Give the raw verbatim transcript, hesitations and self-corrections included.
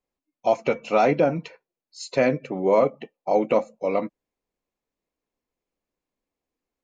After Trident, Stent worked out of Olympia.